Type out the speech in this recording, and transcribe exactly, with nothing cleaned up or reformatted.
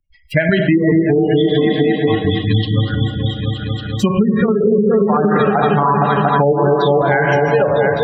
Can we be a full So please go to find